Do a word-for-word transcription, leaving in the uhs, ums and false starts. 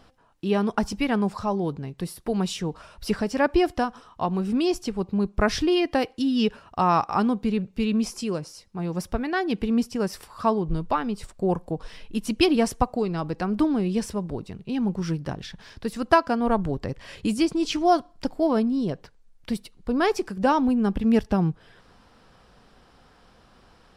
И оно, а теперь оно в холодной. То есть с помощью психотерапевта а мы вместе, вот мы прошли это, и а, оно пере, переместилось, мое воспоминание переместилось в холодную память, в корку. И теперь я спокойно об этом думаю, я свободен, и я могу жить дальше. То есть вот так оно работает. И здесь ничего такого нет. То есть, понимаете, когда мы, например, там...